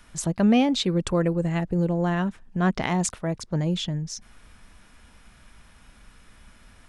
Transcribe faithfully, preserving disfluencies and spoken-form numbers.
It's like a man, she retorted with a happy little laugh, not to ask for explanations.